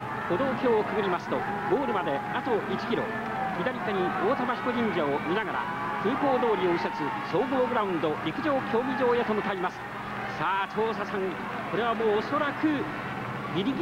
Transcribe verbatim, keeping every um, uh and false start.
歩道橋をくぐりますとゴールまであといちキロ、左手に大玉彦神社を見ながら空港通りを右折、総合グラウンド陸上競技場へと向かいます。さあ調査さん、これはもうおそらくギリギリ